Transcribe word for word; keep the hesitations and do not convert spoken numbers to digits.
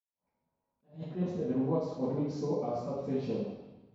He claims that the rewards for doing so are substantial.